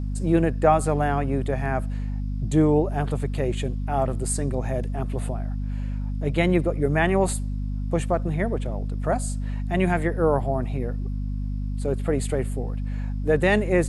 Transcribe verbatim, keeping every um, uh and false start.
This unit does allow you to have dual amplification out of the single head amplifier. Again, you've got your manual push button here, which I'll depress, and you have your error horn here. So it's pretty straightforward. There then is